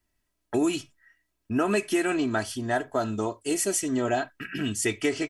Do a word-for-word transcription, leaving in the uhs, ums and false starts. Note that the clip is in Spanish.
Uy, no me quiero ni imaginar cuando esa señora se queje